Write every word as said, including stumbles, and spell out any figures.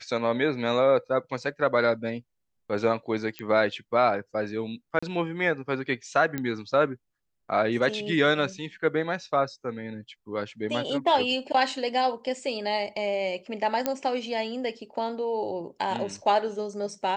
profissional mesmo, ela tra- consegue trabalhar bem, fazer uma coisa que vai, tipo, ah, fazer um, faz um movimento, faz o quê? Que sabe mesmo, sabe? Aí vai te Sim, guiando sim. assim, fica bem mais fácil também, né? Tipo, eu acho bem mais Sim, então, tranquilo. e o que eu acho legal, que assim, né, é, que me dá mais nostalgia ainda, que quando a- os Hum, quadros dos meus pais